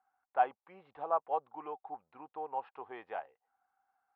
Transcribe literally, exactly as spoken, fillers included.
তাই পিচ ঢালা পথগুলো খুব দ্রুত নষ্ট হয়ে যায়।